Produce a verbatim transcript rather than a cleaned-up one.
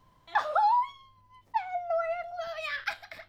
แฟนรวยยังเลยอ่ะ